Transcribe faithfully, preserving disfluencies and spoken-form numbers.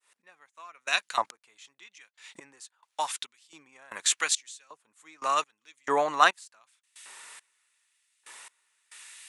Never thought of that complication, did you? In this off to Bohemia and express yourself and free love and live your own life stuff.